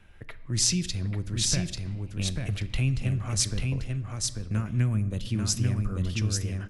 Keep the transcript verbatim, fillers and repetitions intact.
received him with respect, received him with respect, and entertained him, entertained him hospitably, not knowing that he was the emperor majorian.